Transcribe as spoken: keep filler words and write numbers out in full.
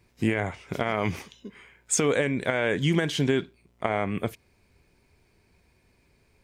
Yeah. Um, so, and uh, you mentioned it um, a few